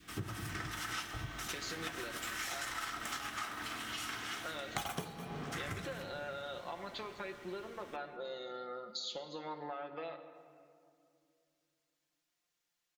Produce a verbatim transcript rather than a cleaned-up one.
Kesinlikle. Evet. Ya bir de e, amatör kayıtların da ben e, son zamanlarda